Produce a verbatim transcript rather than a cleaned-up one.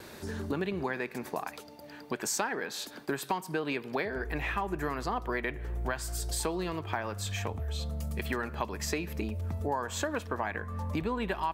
limiting where they can fly. With the Cirrus, the responsibility of where and how the drone is operated rests solely on the pilot's shoulders. If you're in public safety or are a service provider, the ability to operate